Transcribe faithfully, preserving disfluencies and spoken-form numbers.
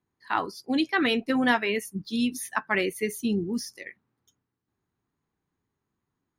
House. Únicamente una vez Jeeves aparece sin Wooster.